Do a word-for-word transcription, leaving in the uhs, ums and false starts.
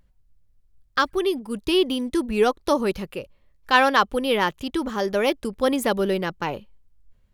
আপুনি গোটেই দিনটো বিৰক্ত হৈ থাকে কাৰণ আপুনি ৰাতিটো ভালদৰে টোপনি যাবলৈ নাপায়।